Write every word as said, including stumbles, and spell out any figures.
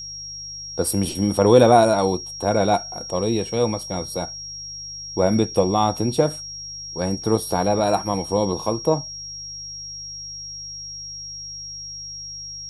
بس مش مفروله بقى او تتهرى، لا طريه شويه وماسكه نفسها. وبعدين بتطلعها تنشف، وبعدين ترص عليها بقى لحمه مفرومه بالخلطه.